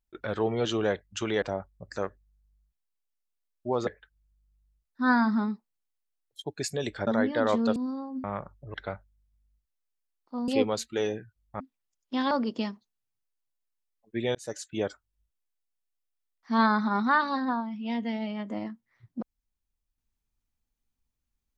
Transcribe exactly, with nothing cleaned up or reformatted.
Romeo Juliet Juliet था मतलब, वो was- हाँ हाँ। उसको किसने लिखा था, Romeo writer of the Juliet हाँ का ये फेमस प्ले? हाँ, यहाँ होगी क्या? William Shakespeare. हाँ हाँ हाँ हाँ हाँ, याद आया याद आया।